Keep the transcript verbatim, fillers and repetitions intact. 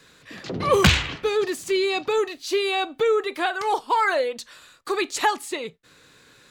Oh, Boadicea, Boadicea, Boudica, they're all horrid. Call me Chelsea.